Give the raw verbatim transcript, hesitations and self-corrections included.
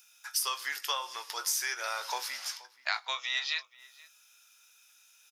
Só virtual, não pode ser. Há Covid. Há Covid.